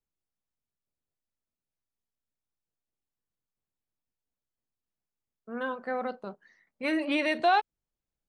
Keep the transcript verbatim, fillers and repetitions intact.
No, qué bruto. Y, y de todo.